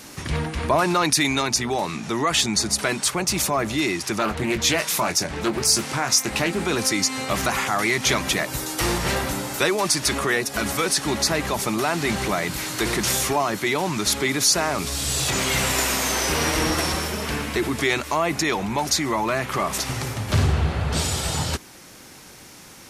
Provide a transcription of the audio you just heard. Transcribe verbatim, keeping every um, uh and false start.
By nineteen ninety-one, the Russians had spent twenty-five years developing a jet fighter that would surpass the capabilities of the Harrier jump jet. They wanted to create a vertical takeoff and landing plane that could fly beyond the speed of sound. It would be an ideal multi-role aircraft.